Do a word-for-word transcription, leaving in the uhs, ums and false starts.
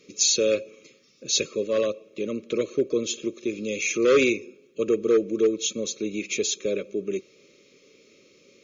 se chovala jenom trochu konstruktivně, šlo jí o dobrou budoucnost lidí v České republice.